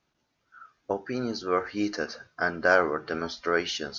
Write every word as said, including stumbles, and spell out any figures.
Opinions were heated and there were demonstrations.